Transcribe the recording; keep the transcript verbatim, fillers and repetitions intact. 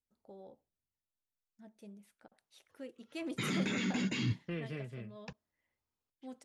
こうなんていうんですか、低い池みたいななんかそのもうちょっ